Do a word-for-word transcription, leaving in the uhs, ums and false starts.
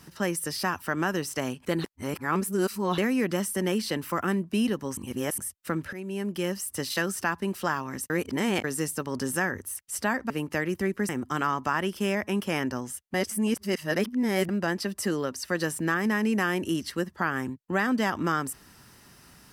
place to shop for Mother's Day, then they're your destination for unbeatable gifts. From premium gifts to show-stopping flowers, and irresistible desserts. Start saving thirty-three percent on all body care and candles. A bunch of tulips for just nine ninety-nine each with Prime. Round out Mom's